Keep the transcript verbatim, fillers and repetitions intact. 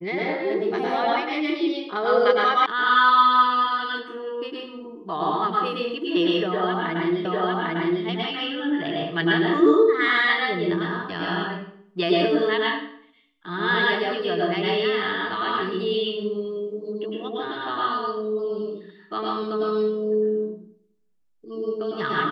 Thì bạn coi mấy cái ừ là coi cái bộ mà phim kiếm hiệp đồ á, bà nhìn đồ á, bà nhìn thấy mấy cái nó đẹp mà nó hướng tha đó, nhìn nó trời ơi dễ thương lắm. À, giống như gần đây có diễn viên Trung Quốc đó, con con con con nhỏ